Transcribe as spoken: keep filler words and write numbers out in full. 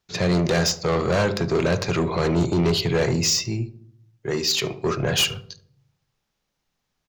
ترین دستاورد دولت روحانی اینه که رئیسی رئیس جمهور نشد.